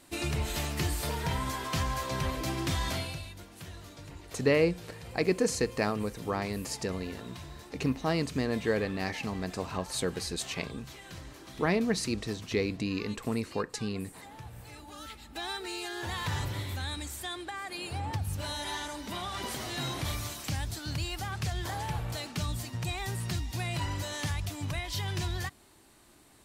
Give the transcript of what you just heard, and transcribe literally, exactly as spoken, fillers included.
Today, I get to sit down with Ryan Stillian, a compliance manager at a national mental health services chain. Ryan received his J D in twenty fourteen,